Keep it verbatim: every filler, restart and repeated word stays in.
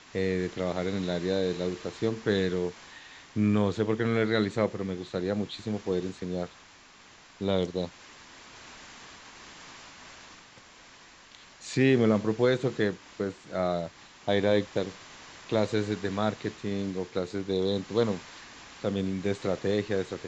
eh, de trabajar en el área de la educación, pero no sé por qué no lo he realizado, pero me gustaría muchísimo poder enseñar, la verdad. Sí, me lo han propuesto que pues a, a ir a dictar clases de marketing o clases de evento, bueno, también de estrategia, de estrategia